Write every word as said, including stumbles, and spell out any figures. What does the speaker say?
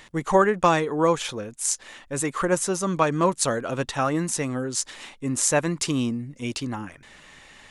recorded by Rochlitz as a criticism by Mozart of Italian singers in seventeen eighty-nine.